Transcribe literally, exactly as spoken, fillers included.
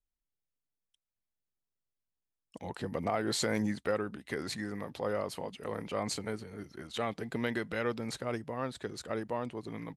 Okay, but now you're saying he's better because he's in the playoffs while Jalen Johnson isn't. Is, is Jonathan Kuminga better than Scotty Barnes? Because Scotty Barnes wasn't in the